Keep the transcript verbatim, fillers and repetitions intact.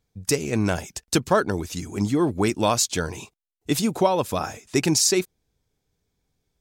day and night, to partner with you in your weight loss journey. If you qualify, they can safely